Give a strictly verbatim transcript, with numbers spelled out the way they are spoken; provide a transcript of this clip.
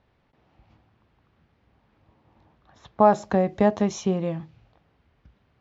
спасская пятая серия